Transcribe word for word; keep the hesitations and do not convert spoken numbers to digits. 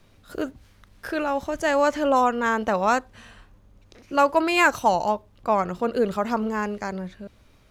คือคือเราเข้าใจว่าเธอรอนานแต่ว่าเราก็ไม่อยากขอออกก่อนคนอื่นเขาทำงานกันนะเธอ